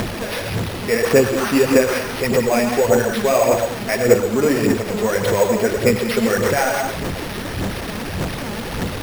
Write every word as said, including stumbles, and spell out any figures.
it says that C S S came from line four hundred twelve. I know that it really didn't come from four hundred twelve because it came from somewhere in chat.